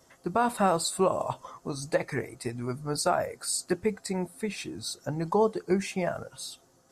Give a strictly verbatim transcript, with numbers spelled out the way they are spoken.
The bathhouse floor was decorated with mosaics depicting fishes and the god Oceanus.